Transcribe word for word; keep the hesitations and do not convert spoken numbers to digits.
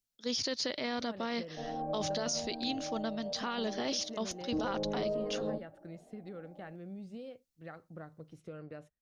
richtete er dabei auf das für ihn fundamentale Recht auf Privateigentum.